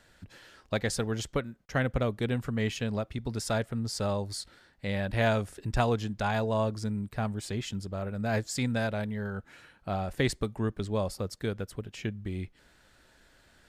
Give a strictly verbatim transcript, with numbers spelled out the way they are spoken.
Like I said, we're just putting, trying to put out good information, let people decide for themselves, and have intelligent dialogues and conversations about it. And I've seen that on your uh, Facebook group as well, so that's good. That's what it should be.